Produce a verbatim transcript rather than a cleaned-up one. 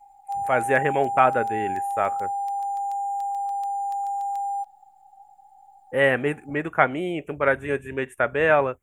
fazer a remontada deles, saca? É, meio, meio do caminho, tem um paradinho de meio de tabela.